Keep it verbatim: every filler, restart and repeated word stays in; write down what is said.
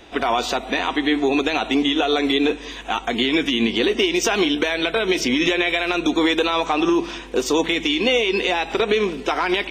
අපිට අවශ්‍යත් නැහැ. අපි මේ බොහොම දැන් අතින් ගිහිල්ලා අල්ලන් ගේන්න ගේන්න තියෙන්නේ කියලා. ඉතින් ඒ නිසා මිල් බෑන්ඩ්ලට මේ සිවිල් ජනයා ගැන නම් දුක වේදනාව කඳුළු ශෝකේ තියෙන්නේ. ඇත්තට මේ තකණියක්